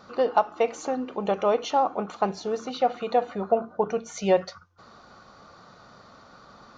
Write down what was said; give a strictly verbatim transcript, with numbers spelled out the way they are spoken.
abwechselnd unter deutscher und französischer Federführung produziert.